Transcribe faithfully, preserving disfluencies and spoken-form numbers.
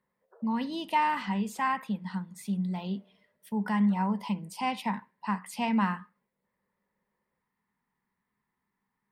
我依家喺沙田恒善里，附近有停車場泊車嗎